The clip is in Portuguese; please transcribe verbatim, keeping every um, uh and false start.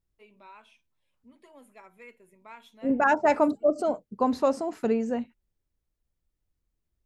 embaixo. Não tem umas gavetas embaixo, né? Embaixo é como se fosse um, como se fosse um freezer.